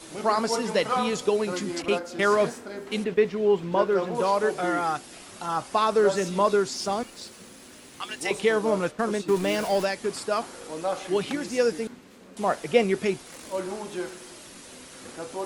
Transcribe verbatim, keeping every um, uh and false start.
promises that he is going to take care of individuals, mothers and daughters, or uh, uh, fathers and mothers' sons. I'm going to take care of them. I'm going to turn them into a man, all that good stuff. Well, here's the other thing. Smart. Again, you're paid.